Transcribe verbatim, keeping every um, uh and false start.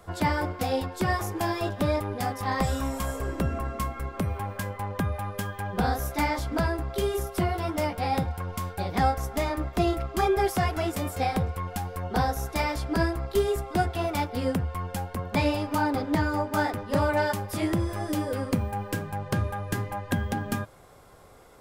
Watch out, they just might hypnotize. Mustache monkeys turning their head. It helps them think when they're sideways instead. Mustache monkeys looking at you. They wanna know what you're up to.